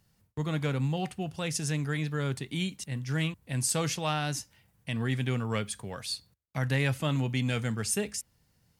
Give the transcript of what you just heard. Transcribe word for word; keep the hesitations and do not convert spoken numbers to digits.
We're going to go to multiple places in Greensboro to eat and drink and socialize, and we're even doing a ropes course. Our day of fun will be November sixth.